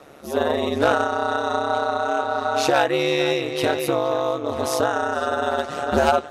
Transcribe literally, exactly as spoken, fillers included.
زینب شریکة الحسین